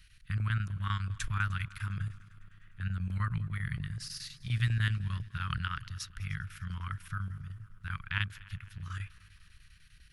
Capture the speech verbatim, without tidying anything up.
And when the long twilight cometh, and the mortal weariness, even then wilt thou not disappear from our firmament, thou advocate of life.